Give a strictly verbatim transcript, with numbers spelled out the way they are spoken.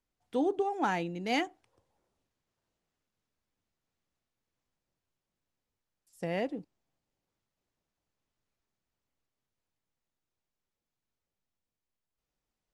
Tudo online, né? Sério?